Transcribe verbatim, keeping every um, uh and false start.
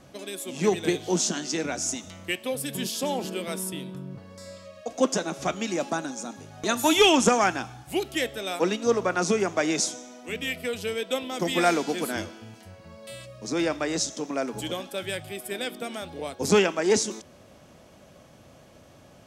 Yo peut changer racine. Que toi aussi tu changes de racine. Okota na famille ya bana nzambe. Yango yo zawana. Vous qui êtes là. Olingolo banazo yamba Yesu. Vous dire que je vais donner ma vie à Jésus. Tu donnes ta vie à Christ, élève ta main droite.